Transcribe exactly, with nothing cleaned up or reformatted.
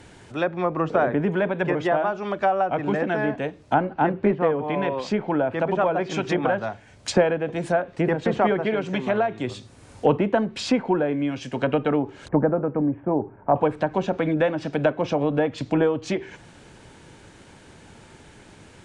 Βλέπουμε μπροστά. Επειδή βλέπετε και μπροστά, διαβάζουμε καλά τι ακούστε λέτε, να δείτε. Αν, αν πείτε από... ότι είναι ψίχουλα αυτά που του Αλέξη ο Τσίπρας, ξέρετε τι θα, τι θα σας πει ο κύριος Μιχελάκης. Ότι ήταν ψίχουλα η μείωση του κατώτερου, του κατώτερου μισθού από επτακόσια πενήντα ένα σε πεντακόσια ογδόντα έξι που λέει ο Τσίπρας.